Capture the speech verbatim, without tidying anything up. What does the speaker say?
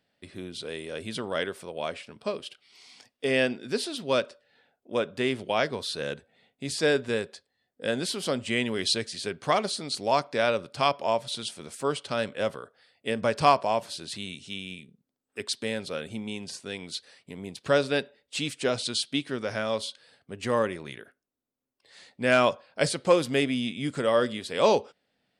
who's a uh, he's a writer for the Washington Post. And this is what what Dave Weigel said. He said that, and this was on January sixth, he said, Protestants locked out of the top offices for the first time ever. And by top offices, he he expands on it. He means things, he means president, chief justice, speaker of the House, majority leader. Now, I suppose maybe you could argue, say, oh,